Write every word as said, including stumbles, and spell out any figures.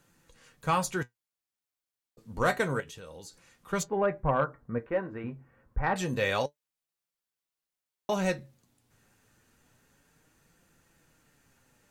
Coster, Breckenridge Hills, Crystal Lake Park, McKenzie, Pagendale, all had